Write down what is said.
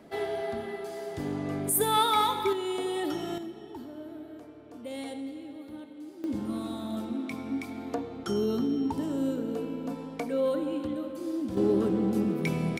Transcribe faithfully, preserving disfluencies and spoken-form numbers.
gió khuya hương hờ đèn hiu hắt ngọn, tương tư đôi lúc buồn về